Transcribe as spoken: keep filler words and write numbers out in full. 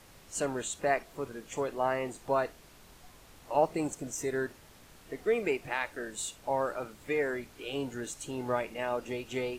some respect for the Detroit Lions, but all things considered, the Green Bay Packers are a very dangerous team right now, J J.